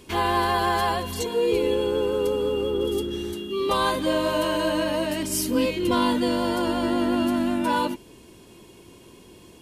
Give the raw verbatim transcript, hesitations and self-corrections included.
After you, mother, sweet mother.